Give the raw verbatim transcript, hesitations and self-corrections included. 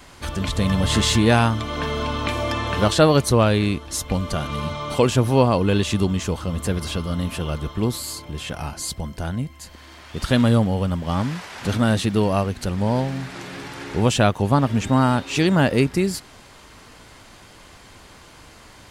ליכטנשטיין עם השישייה, ועכשיו הרצועה היא ספונטני. כל שבוע עולה לשידור מישהו אחר מצוות השדרנים של רדיו פלוס לשעה ספונטנית. איתכם היום אורן אמרם, טכנאי השידור אריק תלמור, ובשעה הקרובה אנחנו נשמע שירים מה-שמונים,